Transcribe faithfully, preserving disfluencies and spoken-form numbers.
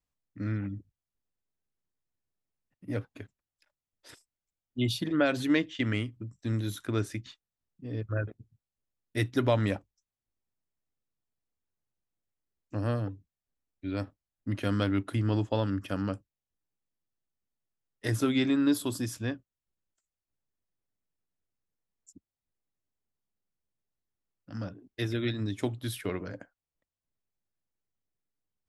Hmm, yok yok. Yeşil mercimek yemeği. Bu dümdüz klasik. E, mer- etli bamya. Aha, güzel. Mükemmel. Bir kıymalı falan mükemmel. Ezogelinli sosisli. Ama ezogelin de çok düz çorba ya.